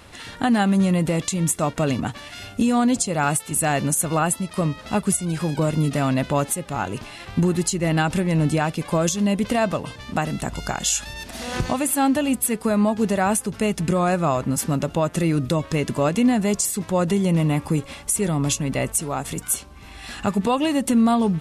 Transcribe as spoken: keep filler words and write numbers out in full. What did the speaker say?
a namenjene dečijim stopalima. I one će rasti zajedno sa vlasnikom ako se njihov gornji deo ne pocepa, ali budući da je napravljen od jake kože ne bi trebalo, barem tako kažu. Ove sandalice koje mogu da rastu pet brojeva, odnosno da potraju do pet godina, već su podeljene nekoj siromašnoj deci u Africi. Ako pogledate malo